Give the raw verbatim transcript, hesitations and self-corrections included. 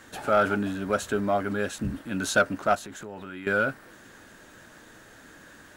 Prize winners of the Western Amalgamation in the seven classics over the year.